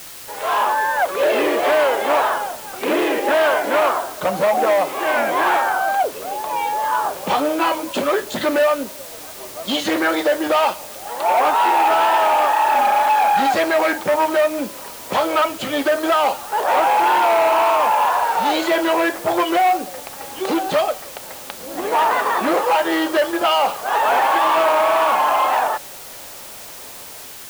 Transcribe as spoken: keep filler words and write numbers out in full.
감사합니다. 박남춘을 찍으면 이재명이 됩니다. 맞습니다. 이재명을 뽑으면 박남춘이 됩니다. 맞습니다. 이재명을 뽑으면 구천 유관이 됩니다. 맞습니다.